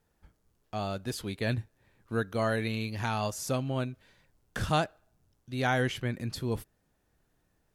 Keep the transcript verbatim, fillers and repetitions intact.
uh, this weekend regarding how someone cut The Irishman into a